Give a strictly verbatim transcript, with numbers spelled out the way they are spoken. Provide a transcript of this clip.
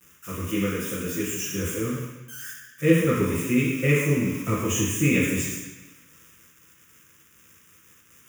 από κύματα της φαντασίας των συγγραφέων, έχουν αποδειχθεί, έχουν αποσυρθεί αυτές